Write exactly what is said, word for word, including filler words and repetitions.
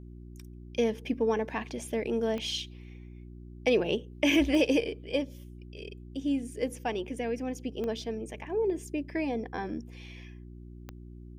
if people want to practice their English. Anyway, if he's, it's funny because I always want to speak English to him, and he's like, I want to speak Korean. Um,